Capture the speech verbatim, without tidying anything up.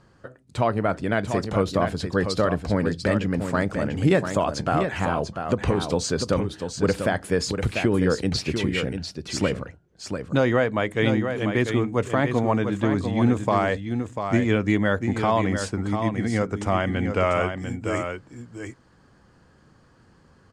Talking about the United States Post Office, a great starting point is Benjamin Franklin, and he had thoughts about how the postal system would affect this peculiar institution, slavery. Slavery. No, you're right, Mike. I mean, no, you're right, and Mike. basically, what Franklin wanted to do is unify, unify the, you know, the American the, colonies, the American colonies, you know, at the time, and, uh, and uh, they,